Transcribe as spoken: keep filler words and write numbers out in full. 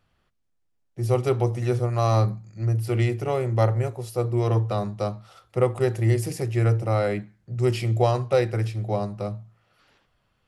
Di solito le bottiglie sono a mezzo litro, in bar mio costa due euro e ottanta e ottanta, però qui a Trieste si aggira tra i due e cinquanta e i tre e cinquanta.